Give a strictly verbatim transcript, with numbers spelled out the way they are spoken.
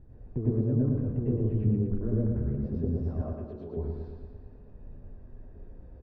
There was no ill-humored reverence in the sound of its voice.